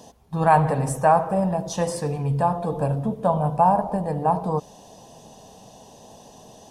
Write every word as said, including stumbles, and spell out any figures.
Durante l'estate l'accesso è limitato per tutta una parte del lato